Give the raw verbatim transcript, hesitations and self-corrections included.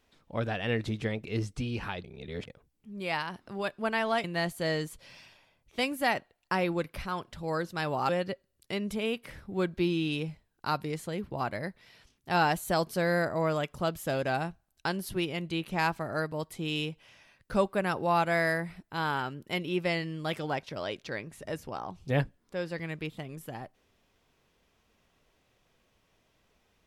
or that energy drink is dehydrating you. Yeah. When I like this is things that I would count towards my water intake would be obviously water, uh, seltzer or like club soda, unsweetened decaf or herbal tea, coconut water, um, and even like electrolyte drinks as well. Yeah. Those are going to be things that